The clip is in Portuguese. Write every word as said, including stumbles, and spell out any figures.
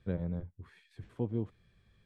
É, né? O fi- Se for ver o